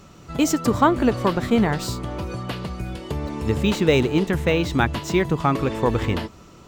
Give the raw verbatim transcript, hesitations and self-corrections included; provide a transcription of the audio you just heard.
Is het toegankelijk voor beginners? De visuele interface maakt het zeer toegankelijk voor beginners.